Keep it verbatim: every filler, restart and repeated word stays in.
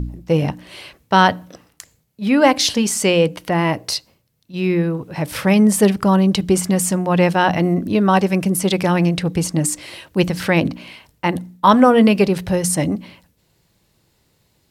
there. But you actually said that you have friends that have gone into business and whatever, and you might even consider going into a business with a friend. And I'm not a negative person,